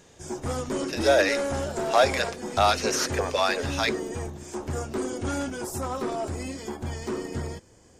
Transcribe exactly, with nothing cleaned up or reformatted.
Today, Hagen artists combine Hagen